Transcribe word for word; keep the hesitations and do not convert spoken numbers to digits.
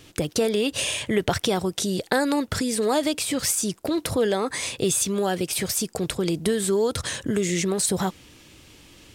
À Calais, le parquet a requis un an de prison avec sursis contre l'un et six mois avec sursis contre les deux autres. Le jugement sera